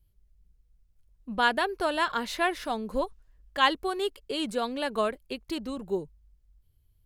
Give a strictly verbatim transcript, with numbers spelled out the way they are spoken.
বাদামতলা আষাঢ় সঙ্ঘ কাল্পনিক এই জংলাগড় একটি দুর্গ।